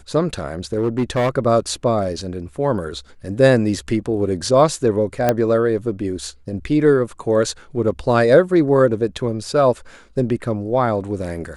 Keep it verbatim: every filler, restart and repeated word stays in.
Sometimes there would be talk about spies and informers, and then these people would exhaust their vocabulary of abuse, and Peter, of course, would apply every word of it to himself, then become wild with anger.